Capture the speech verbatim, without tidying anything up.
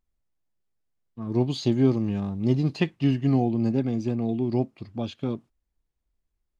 Ha, Rob'u seviyorum ya. Ned'in tek düzgün oğlu, Ned'e benzeyen oğlu Rob'tur. Başka